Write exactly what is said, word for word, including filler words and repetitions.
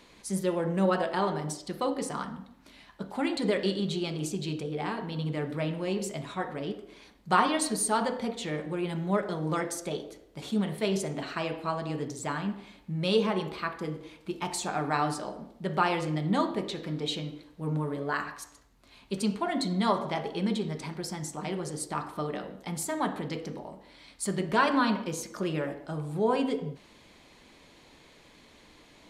since there were no other elements to focus on. According to their E E G and E C G data, meaning their brain waves and heart rate, buyers who saw the picture were in a more alert state. The human face and the higher quality of the design may have impacted the extra arousal. The buyers in the no picture condition were more relaxed. It's important to note that the image in the ten percent slide was a stock photo and somewhat predictable. So the guideline is clear. Avoid